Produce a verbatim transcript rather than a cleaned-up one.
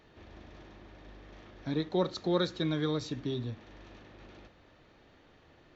рекорд скорости на велосипеде